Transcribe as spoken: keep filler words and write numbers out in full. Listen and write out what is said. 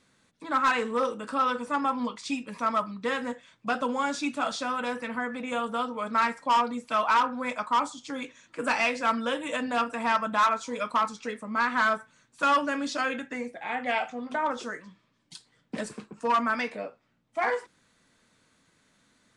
you know, how they look, the color, because some of them look cheap and some of them doesn't. But the ones she showed us in her videos, those were nice quality. So I went across the street because I actually, I'm lucky enough to have a Dollar Tree across the street from my house. So let me show you the things that I got from the Dollar Tree. That's for my makeup. First,